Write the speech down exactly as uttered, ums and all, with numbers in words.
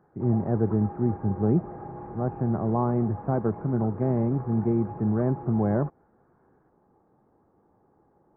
In evidence recently, Russian-aligned cybercriminal gangs engaged in ransomware